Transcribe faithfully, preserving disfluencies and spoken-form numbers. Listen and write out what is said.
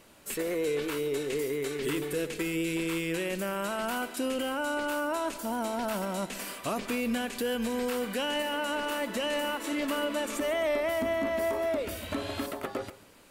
හිත පීරෙන තුරා අපි නටමු ගයා ජය සිරිමල් වැසේ